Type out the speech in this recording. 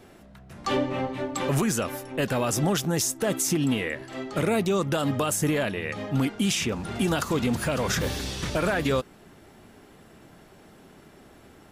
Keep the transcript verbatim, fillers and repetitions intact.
Вызов – это возможность стать сильнее. Радио Донбасс Реалии. Мы ищем и находим хорошее. Радио